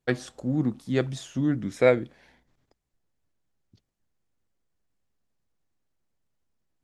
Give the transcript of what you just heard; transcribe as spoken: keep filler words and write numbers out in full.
escuro, que absurdo, sabe?